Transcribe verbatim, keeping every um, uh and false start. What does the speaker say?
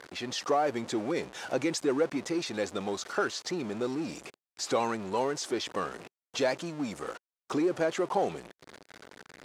striving to win against their reputation as the most cursed team in the league. Starring Lawrence Fishburne, Jackie Weaver, Cleopatra Coleman,